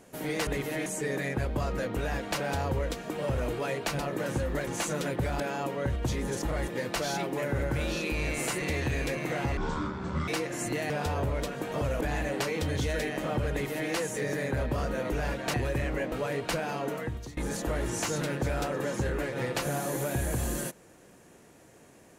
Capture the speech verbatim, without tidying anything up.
Fear they feast, it ain't about that black power or the white power. Resurrected son of God, our Jesus Christ, that power. Sitting in the crowd, it's power or the bad and waving straight power. They fears, it ain't about the black power, whatever white power. Jesus Christ, the Son of God, resurrected power.